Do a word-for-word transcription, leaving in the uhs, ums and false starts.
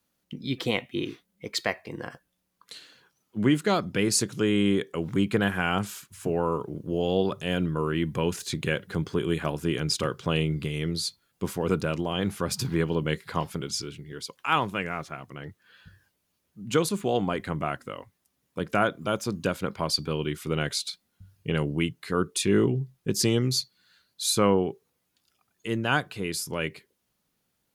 you can't be expecting that. We've got basically a week and a half for Wool and Murray both to get completely healthy and start playing games before the deadline for us to be able to make a confident decision here. So I don't think that's happening. Joseph Woll might come back though. Like that, that's a definite possibility for the next, you know, week or two, it seems. So in that case, like